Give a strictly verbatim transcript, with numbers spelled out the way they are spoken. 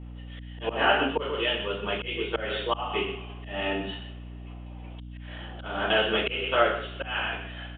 And what happened towards the end was my gait was very sloppy, and uh, as my gait started to sag,